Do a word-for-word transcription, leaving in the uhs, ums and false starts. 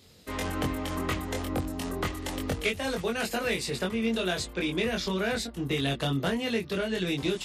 ¿Qué tal? Buenas tardes. Se están viviendo las primeras horas de la campaña electoral del veintiocho